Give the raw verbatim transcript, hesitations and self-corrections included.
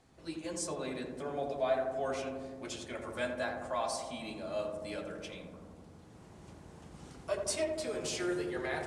insulated thermal divider portion, which is going to prevent that cross heating of the other chamber. A tip to ensure that your mattress